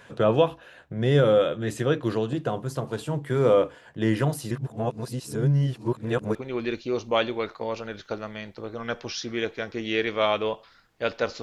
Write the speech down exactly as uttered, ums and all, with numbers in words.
On peut avoir. Mais, euh, mais c'est vrai qu'aujourd'hui, tu as un peu cette impression que euh, les gens si Quindi vuol dire che io ho sbaglio qualcosa nel riscaldamento, perché non è possibile che anche ieri vado e al terzo